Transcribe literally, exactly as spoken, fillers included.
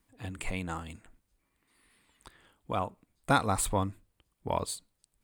and K nine. Well, that last one was